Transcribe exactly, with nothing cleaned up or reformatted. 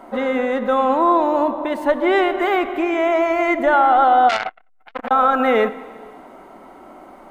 सजदों पे सजदे किए जा,